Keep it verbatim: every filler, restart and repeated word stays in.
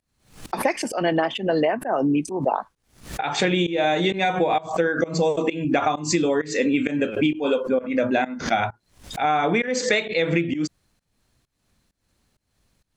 affects us on a national level, hindi po ba? Actually, uh, yun nga po, after consulting the councilors and even the people of Floridablanca, uh, we respect every view